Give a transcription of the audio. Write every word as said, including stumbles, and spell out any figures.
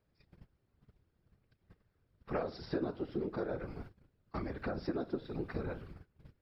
Fransız Senatosu'nun kararı mı? Amerikan Senatosu'nun kararı mı?